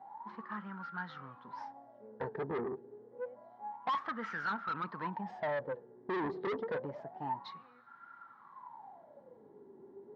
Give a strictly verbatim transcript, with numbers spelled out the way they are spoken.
e ficaremos mais juntos. Acabou. Esta decisão foi muito bem pensada. Eu estou de cabeça quente.